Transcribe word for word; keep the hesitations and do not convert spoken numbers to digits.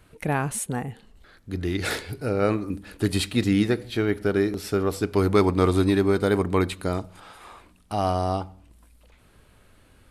Krásné. Kdy? To je těžký říct, tak člověk tady se vlastně pohybuje od narození, nebo je tady od malička. A